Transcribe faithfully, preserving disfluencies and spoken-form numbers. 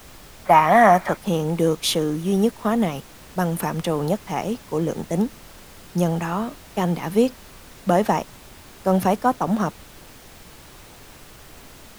đã thực hiện được sự duy nhất hóa này bằng phạm trù nhất thể của lượng tính. Nhân đó Kant đã viết, bởi vậy cần phải có tổng hợp.